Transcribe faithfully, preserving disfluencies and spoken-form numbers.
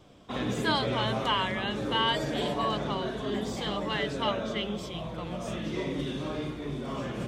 社团法人发起或投资社会创新型公司。